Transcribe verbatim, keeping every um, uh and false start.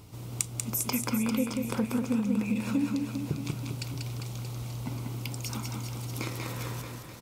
It's decorated perfectly and beautifully.